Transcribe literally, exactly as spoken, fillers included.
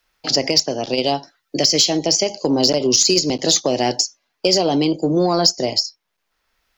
Aquesta darrera, de seixanta-set coma zero sis metres quadrats, és element comú a les tres.